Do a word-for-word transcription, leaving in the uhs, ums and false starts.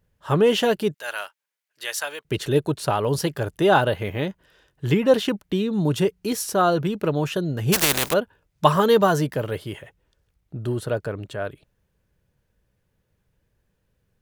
हमेशा की तरह, जैसा वे पिछले कुछ सालों से करते आ रहे हैं, लीडरशिप टीम मुझे इस साल भी प्रमोशन नहीं देने पर बहानेबाज़ी कर रही है। दूसरा कर्मचारी